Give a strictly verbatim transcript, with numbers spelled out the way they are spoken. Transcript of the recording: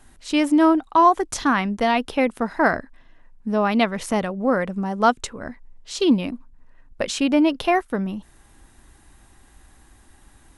She has known all the time that I cared for her, though I never said a word of my love to her. She knew, but she didn't care for me.